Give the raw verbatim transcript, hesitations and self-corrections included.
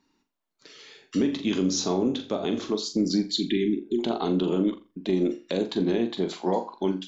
Mit ihrem Sound beeinflussten sie zudem unter anderem den Alternative Rock und